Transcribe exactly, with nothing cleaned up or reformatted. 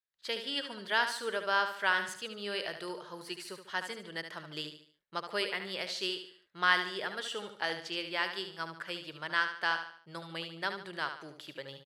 ꯆꯍꯤ ꯍꯨꯝꯗ꯭ꯔꯥ ꯁꯨꯔꯕ ꯐ꯭ꯔꯥꯟꯁꯀꯤ ꯃꯤꯑꯣꯏ ꯑꯗꯨ ꯍꯧꯖꯤꯛꯁꯨ ꯐꯥꯖꯤꯟꯗꯨꯅ ꯊꯝꯂꯤ, ꯃꯈꯣꯏ ꯑꯅꯤ ꯑꯁꯤ ꯃꯥꯂꯤ ꯑꯃꯁꯨꯡ ꯑꯜꯖꯦꯔꯤꯌꯥꯒꯤ ꯉꯝꯈꯩꯒꯤ ꯃꯅꯥꯛꯇ ꯅꯣꯡꯃꯩ ꯅꯝꯗꯨꯅ ꯄꯨꯈꯤꯕꯅꯤ꯫